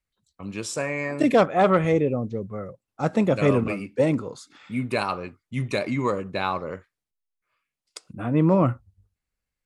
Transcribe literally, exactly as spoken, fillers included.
I'm just saying. I don't think I've ever hated on Joe Burrow. I think I've no, hated on the Bengals. You doubted. You da- You were a doubter. Not anymore.